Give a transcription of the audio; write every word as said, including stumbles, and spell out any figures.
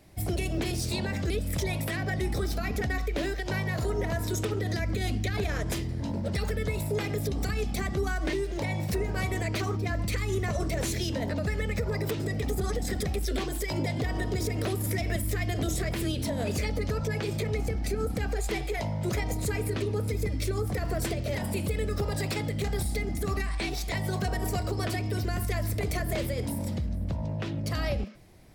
Gegen dich, ihr macht nichts, Klecks, aber lüg ruhig weiter. Nach dem Hören meiner Runde hast du stundenlang gegeiert. Und auch in der nächsten langest du weiter nur am Lügen, denn für meinen Account hier hat keiner unterschrieben. Aber wenn mein Account mal gefunden wird, gibt es eine Unterschrift, check, ist du dummes Ding, denn dann wird mich ein großes Label zeigen, du Scheißniete. Ich rappe Gottlike, ich kann mich im Kloster verstecken. Du rappst scheiße, du musst dich im Kloster verstecken. Dass die Szene nur Kummerjack rettet kann, das stimmt sogar echt. Also wenn man das Wort Kummerjack durch Master Spitters ersetzt. Time.